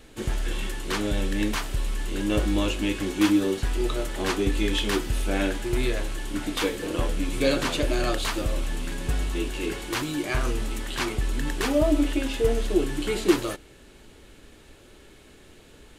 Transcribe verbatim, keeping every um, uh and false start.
You know what I mean? Ain't nothing much making videos. Okay. On vacation with the fam. Yeah. You can check that out. You gotta have to check that out still. Vacation. We are on vacation. We're on vacation. So vacation is done.